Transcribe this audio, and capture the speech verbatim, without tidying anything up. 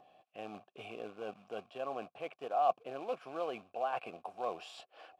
and he, the, the gentleman picked it up, and it looked really black and gross.